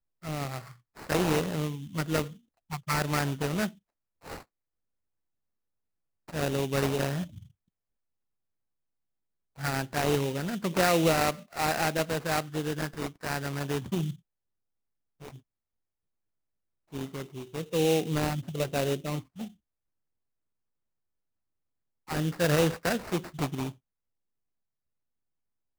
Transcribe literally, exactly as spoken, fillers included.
हाँ, सही है। अ, मतलब आप हार मानते हो ना? चलो बढ़िया है। हाँ, टाई होगा ना, तो क्या हुआ, आप आ- आधा पैसा आप दे देना ट्रीट का, आधा मैं दे दूँ। ठीक है ठीक है, तो मैं आंसर बता देता हूँ इसका। आंसर है इसका सिक्स डिग्री।